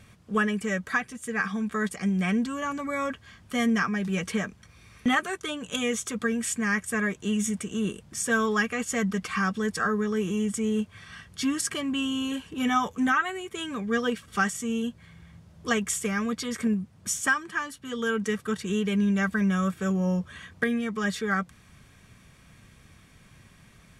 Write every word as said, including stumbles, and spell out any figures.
wanting to practice it at home first and then do it on the road, then that might be a tip. Another thing is to bring snacks that are easy to eat. So like I said, the tablets are really easy. Juice can be, you know, not anything really fussy. Like sandwiches can sometimes be a little difficult to eat, and you never know if it will bring your blood sugar up.